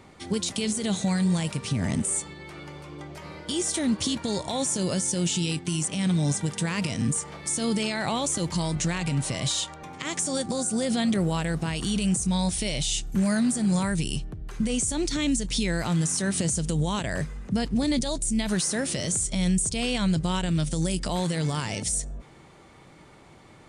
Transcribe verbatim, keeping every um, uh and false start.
which gives it a horn-like appearance. Eastern people also associate these animals with dragons, so they are also called dragonfish. Axolotls live underwater by eating small fish, worms, and larvae. They sometimes appear on the surface of the water, but when adults never surface and stay on the bottom of the lake all their lives.